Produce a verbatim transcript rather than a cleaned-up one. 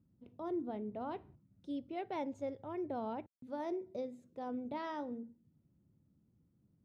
on one dot. Keep your pencil on dot. one is come down.